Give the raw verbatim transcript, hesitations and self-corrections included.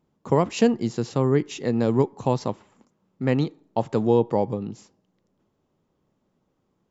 corruption is a scourge and a root cause of many of the world problems